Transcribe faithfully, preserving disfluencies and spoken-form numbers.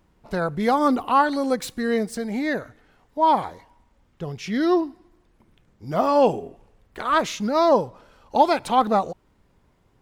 there beyond our little experience in here. Why? Don't you? No. Gosh, no. All that talk about